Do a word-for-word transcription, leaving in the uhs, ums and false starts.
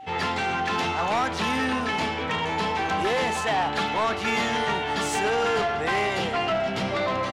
I want you, yes, I want you so bad.